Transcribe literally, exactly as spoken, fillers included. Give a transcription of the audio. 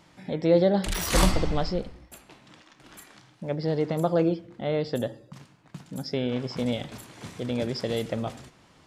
Itu aja lah, sudah dapat masih nggak bisa ditembak lagi. Ayo sudah masih di sini ya, jadi nggak bisa ditembak.